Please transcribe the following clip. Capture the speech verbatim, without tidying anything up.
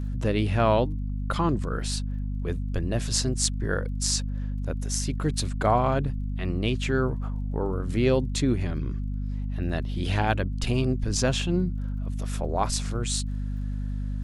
that he held converse with beneficent spirits, that the secrets of God and nature were revealed to him, and that he had obtained possession of the philosopher's